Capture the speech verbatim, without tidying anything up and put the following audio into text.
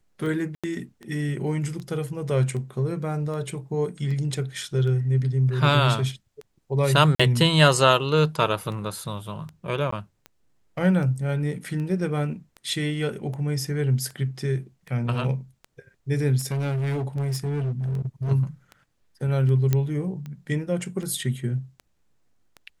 böyle bir e, oyunculuk tarafında daha çok kalıyor. Ben daha çok o ilginç akışları, ne bileyim, böyle beni Ha, şaşırtan olay sen metin benim. yazarlığı tarafındasın o zaman. Öyle mi? Aynen, yani filmde de ben şeyi ya- okumayı severim. Skripti, yani Aha. o ne denir, senaryoyu okumayı severim. Yani Hı hı. okuduğum senaryolar oluyor. Beni daha çok orası çekiyor.